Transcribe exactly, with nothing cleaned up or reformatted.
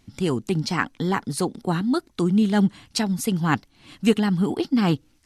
thiểu tình trạng lạm dụng quá mức túi ni lông trong sinh hoạt. Việc làm hữu ích này